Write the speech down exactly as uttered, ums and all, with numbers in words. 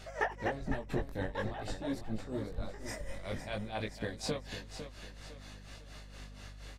There is no proof there, and my shoes can prove it. I've had that experience. So, so.